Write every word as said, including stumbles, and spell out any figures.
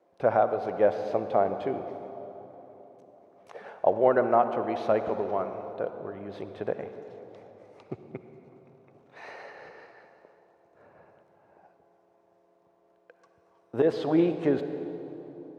to have as a guest sometime too. I'll warn him not to recycle the one that we're using today. This week is